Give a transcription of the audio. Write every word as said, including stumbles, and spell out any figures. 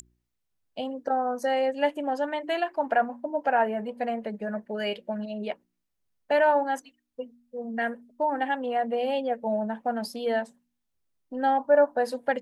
Entonces, lastimosamente las compramos como para días diferentes. Yo no pude ir con ella, pero aún así fui con una- con unas amigas de ella, con unas conocidas. No, pero fue súper